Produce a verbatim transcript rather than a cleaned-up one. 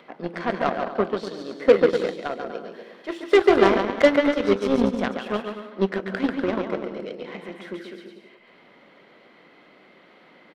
你看到的，或者是你特意选到的那个，就是最后来跟跟这个经理讲说，你可不可以不要跟着那个女孩子出去？